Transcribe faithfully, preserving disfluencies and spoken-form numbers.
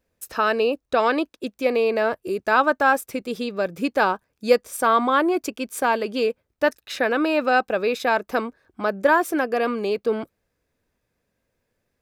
स्थाने टॉनिक इत्यनेन एतावता स्थितिः वर्धिता यत् सामान्य चिकित्सालये तत्क्षणमेव प्रवेशार्थं मद्रासनगरं नेतुम्